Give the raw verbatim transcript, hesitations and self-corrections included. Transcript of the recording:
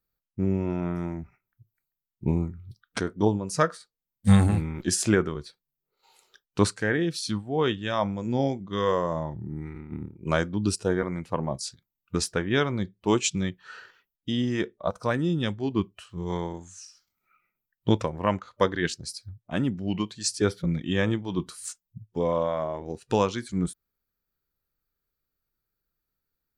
м- м- как Goldman Sachs угу. м- исследовать, то, скорее всего, я много м- найду достоверной информации. Достоверной, точной. И отклонения будут в, ну, там, в рамках погрешности. Они будут, естественно, и они будут в, в положительную сторону.